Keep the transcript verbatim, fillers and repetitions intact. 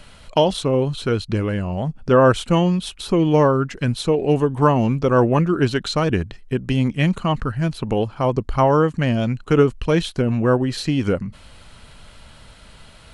Also, says De Leon, there are stones so large and so overgrown that our wonder is excited, it being incomprehensible how the power of man could have placed them where we see them.